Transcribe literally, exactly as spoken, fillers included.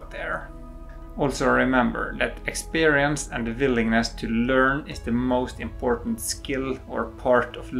there. Also remember that experience and the willingness to learn is the most important skill or part of